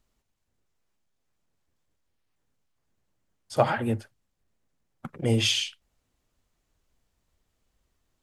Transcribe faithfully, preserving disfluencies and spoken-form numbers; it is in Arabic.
صح كده. ماشي.